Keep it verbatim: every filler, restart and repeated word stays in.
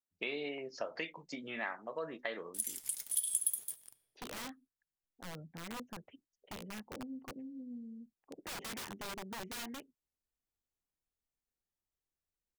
cái sở thích của chị như nào, nó có gì thay đổi không chị? Chị á, ờ, nói lên sở thích kể ra cũng cũng cũng tùy giai đoạn về thời gian đấy.